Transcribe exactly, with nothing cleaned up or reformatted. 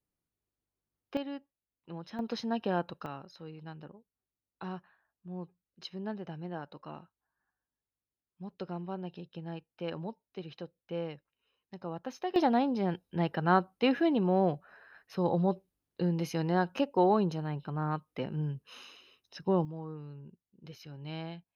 てるのもちゃんとしなきゃとか、そういうなんだろう、あ、もう自分なんてダメだとか、もっと頑張んなきゃいけないって思ってる人って、なんか私だけじゃないんじゃないかなっていう風にも、そう思うんですよね。なんか結構多いんじゃないかなって、うん、すごい思うんですよね。